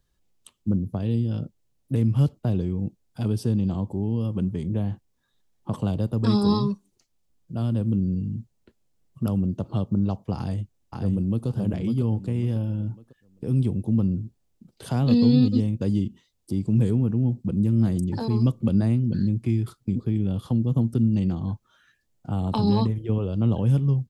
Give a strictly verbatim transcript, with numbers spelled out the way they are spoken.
mình phải ờ, đem hết tài liệu a bê xê này nọ của bệnh viện ra, hoặc là Ờ, database cũ đó, để mình bắt đầu mình tập hợp, mình lọc lại, rồi mình mới có thể đẩy vô cái, ờ, cái ứng dụng của mình. Khá là tốn thời ừm, gian, tại vì chị cũng hiểu mà đúng không, bệnh nhân này nhiều ờ, khi mất bệnh án, bệnh nhân kia nhiều khi là không có thông tin này nọ. À, ờ, thành ra đem vô là nó lỗi hết luôn.